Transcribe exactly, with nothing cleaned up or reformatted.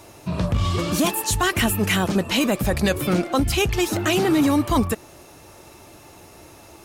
Jetzt Sparkassencard mit Payback verknüpfen und täglich eine Million Punkte.